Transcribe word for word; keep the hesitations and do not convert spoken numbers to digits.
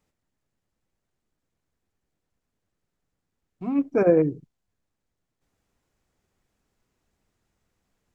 Mm, te-